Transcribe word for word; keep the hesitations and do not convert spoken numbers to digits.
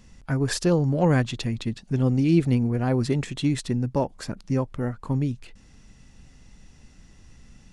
I was still more agitated than on the evening when I was introduced in the box at the Opéra Comique.